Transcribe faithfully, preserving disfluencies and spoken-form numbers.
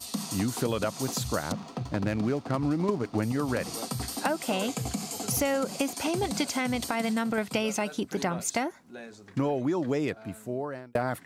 You fill it up with scrap, and then we'll come remove it when you're ready. Okay. So, is payment determined by the number of days I keep the dumpster? No, we'll weigh it before and after.